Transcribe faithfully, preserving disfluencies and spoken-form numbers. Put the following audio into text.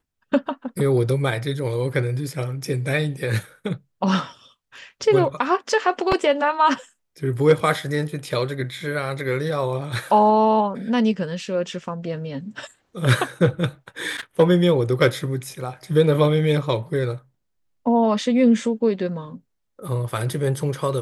因为我都买这种了，我可能就想简单一点，哦，这不会花，个啊，这还不够简单吗？就是不会花时间去调这个汁啊，这个料啊。哦，那你可能适合吃方便面。方便面我都快吃不起了，这边的方便面好贵了。哦，是运输贵，对吗？嗯，反正这边中超的